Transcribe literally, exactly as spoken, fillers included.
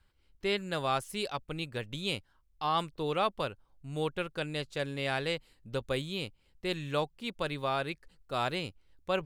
ते नवासी अपनी गड्डियें, आमतौरा पर मोटर कन्नै चलने आह्‌ले दोपेहियें ते लौह्‌की पारिवारिक कारें, पर